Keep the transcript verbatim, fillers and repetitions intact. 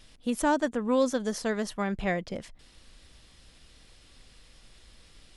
He saw that the rules of the service were imperative.